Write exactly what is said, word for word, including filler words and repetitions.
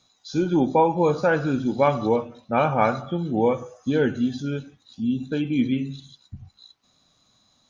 此组包括赛事主办国南韩、中国、吉尔吉斯及菲律宾。